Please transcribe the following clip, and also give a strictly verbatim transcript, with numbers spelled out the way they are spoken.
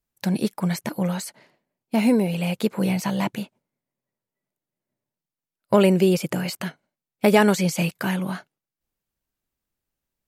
tuon ikkunasta ulos ja hymyilee kipujensa läpi. Olin viisitoista ja janosin seikkailua.